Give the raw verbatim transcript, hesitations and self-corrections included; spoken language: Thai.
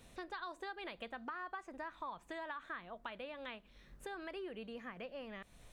ฉันจะเอาเสื้อไปไหนแกจะบ้าป่ะฉันจะหอบเสื้อแล้วหายออกไปได้ยังไงเสื้อมันไม่ได้อยู่ดีๆหายได้เองนะ